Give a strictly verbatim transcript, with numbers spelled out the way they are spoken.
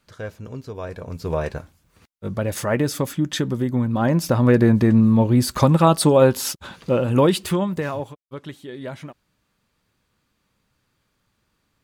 treffen und so weiter und so weiter. Bei der Fridays for Future Bewegung in Mainz, da haben wir den, den Maurice Conrad so als äh, Leuchtturm, der auch wirklich ja schon